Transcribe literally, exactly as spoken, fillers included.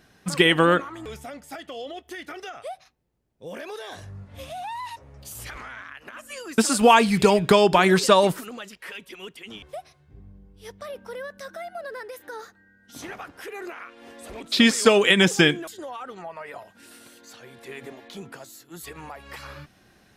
gave her. This is why you don't go by yourself. She's so innocent.